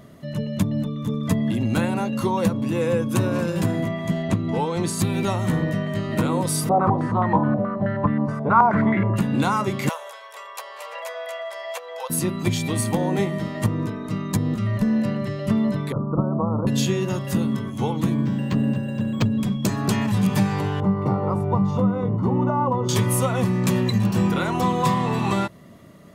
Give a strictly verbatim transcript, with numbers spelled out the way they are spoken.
Imena koja bljede, bojim se da ne ostanemo samo strahi navika. Podsjetnik što zvoni kad treba reći da te volim. Rasplače gudalo žice, tremolo